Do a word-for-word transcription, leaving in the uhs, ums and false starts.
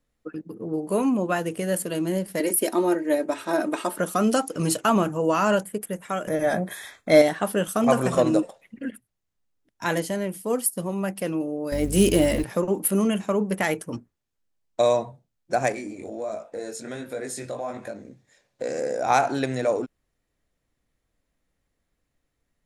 وجم وبعد كده سليمان الفارسي أمر بح- بحفر خندق، مش أمر، هو عرض فكرة ح- آه، آه، حفر الخندق حفر عشان الخندق. علشان الفرس هم كانوا دي آه، الحروب، فنون الحروب بتاعتهم. اه، ده حقيقي. هو آه، سليمان الفارسي طبعا كان آه، عقل من العقول